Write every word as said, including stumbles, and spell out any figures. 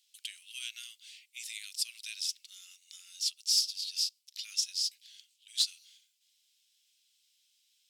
to your lawyer now. Anything outside of that is, uh, no, it's, it's just classed as loser.